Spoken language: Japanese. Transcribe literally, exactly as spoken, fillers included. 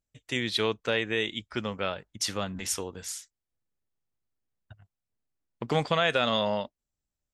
っていう状態で行くのが一番理想です。僕もこの間あの、